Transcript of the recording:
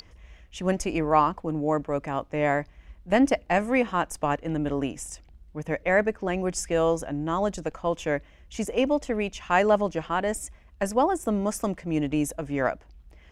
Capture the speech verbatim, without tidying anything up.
She went to Iraq when war broke out there, then to every hotspot in the Middle East. With her Arabic language skills and knowledge of the culture, she's able to reach high-level jihadists as well as the Muslim communities of Europe.